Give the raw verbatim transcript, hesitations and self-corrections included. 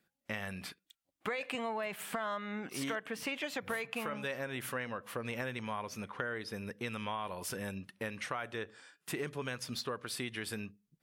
And breaking away from stored procedures or breaking from the entity framework, from the entity models and the queries in the, in the models, and, and tried to, to implement some stored procedures and